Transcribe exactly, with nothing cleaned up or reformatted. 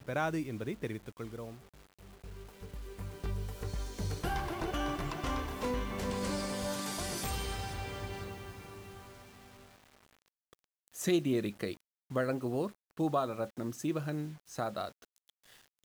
பெறாது என்பதை தெரிவித்துக் கொள்கிறோம். செய்தி அறிக்கை வழங்குவோர் பூபாலரத்னம் சீவகன் சாதாத்.